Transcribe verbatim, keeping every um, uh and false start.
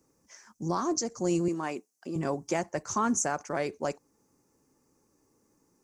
Logically, we might, you know, get the concept, right? Like